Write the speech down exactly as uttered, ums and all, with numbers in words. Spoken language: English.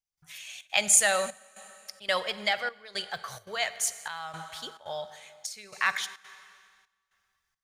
And so, you know, it never really equipped um, people to actually